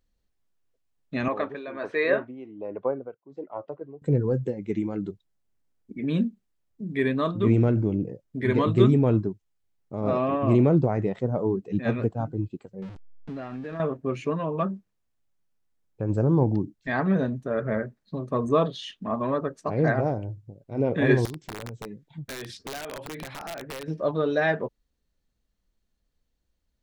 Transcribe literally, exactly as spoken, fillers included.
يعني هو هو كان في لسه مبشرين اللمسيه. بيه ل- لباير ليفركوزن، اعتقد ممكن الواد ده جريمالدو. مين؟ جرينالدو. جريمالدو ال- ج- جريمالدو. جريمالدو. اه اه. جريمالدو عادي، اخرها اوت، الباك يعني بتاع بنفيكا باين. ده عندنا في برشلونه والله. كان زمان موجود. يا عم ده انت ما تهزرش، معلوماتك صح يا عيب عم. بقى، انا انا ماشي. مولود في اللمسيه. ماشي، لاعب افريقي حقق جائزة افضل لاعب